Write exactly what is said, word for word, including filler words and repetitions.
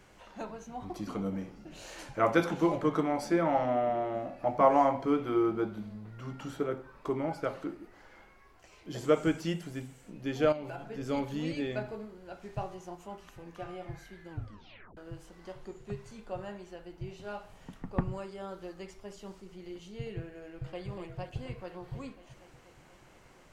Heureusement. Une petite renommée. Alors peut-être qu'on peut, on peut commencer en, en parlant un peu de, de, de, d'où tout cela commence. C'est-à-dire que, je ne sais pas, petite, vous avez déjà oui, bah, des petite, envies oui, des... bah, comme la plupart des enfants qui font une carrière ensuite dans le... Euh, ça veut dire que petits, quand même, ils avaient déjà comme moyen de, d'expression privilégiée le, le, le crayon et le papier, quoi. Donc oui.